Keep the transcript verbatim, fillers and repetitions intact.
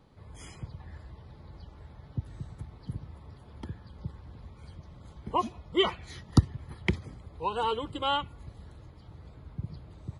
Oh, via! Ora l'ultima.